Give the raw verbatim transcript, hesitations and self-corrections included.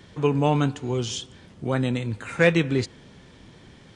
The moment was when an incredibly